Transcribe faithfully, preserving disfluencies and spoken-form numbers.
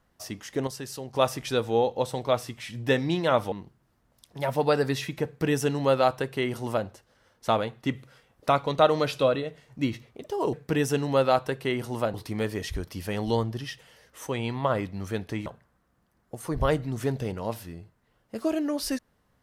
clássicos, que eu não sei se são clássicos da avó ou são clássicos da minha avó. Minha avó, bué da vez, fica presa numa data que é irrelevante, sabem? Tipo, está a contar uma história, diz, então eu presa numa data que é irrelevante. A última vez que eu estive em Londres foi em maio de noventa e um. Ou foi maio de noventa e nove? Agora não sei.